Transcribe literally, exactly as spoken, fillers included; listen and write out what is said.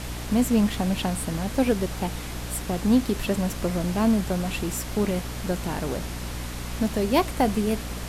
My zwiększamy szanse na to, żeby te składniki przez nas pożądane do naszej skóry dotarły. No to jak ta dieta,